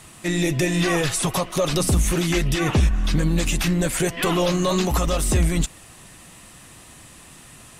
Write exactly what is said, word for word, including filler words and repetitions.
Deli deli sokaklarda sıfır yedi. Memleketin nefret dolu, ondan bu kadar sevinç.